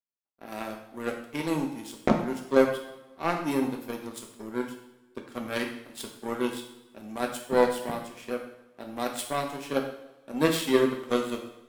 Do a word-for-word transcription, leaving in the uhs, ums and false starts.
Uh, we're appealing to supporters clubs and the individual supporters to come out and support us in match ball sponsorship and match sponsorship. And this year, because of